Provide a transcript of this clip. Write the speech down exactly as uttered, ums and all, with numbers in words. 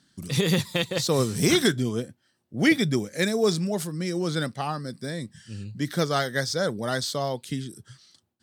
So if he could do it, we could do it. And it was more for me, it was an empowerment thing. Mm-hmm. Because like I said, when I saw Keisha,